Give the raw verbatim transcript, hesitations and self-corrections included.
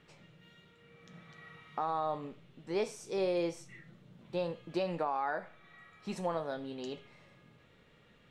Um, this is Ding Dengar. He's one of them you need.